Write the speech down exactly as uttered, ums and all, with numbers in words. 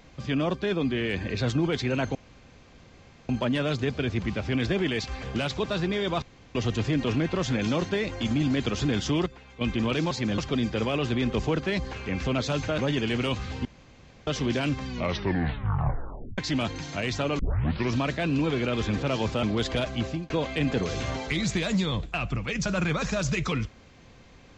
norte, donde esas nubes irán acompañadas de precipitaciones débiles. Las cotas de nieve bajan los ochocientos metros en el norte y mil metros en el sur. Continuaremos en el con intervalos de viento fuerte en zonas altas del Valle del Ebro. Subirán hasta la máxima. A esta hora los marcan nueve grados en Zaragoza, en Huesca y cinco en Teruel. Este año aprovecha las rebajas de Col